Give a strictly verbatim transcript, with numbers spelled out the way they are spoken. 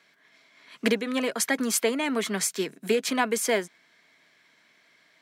Kdyby měli ostatní stejné možnosti, většina by se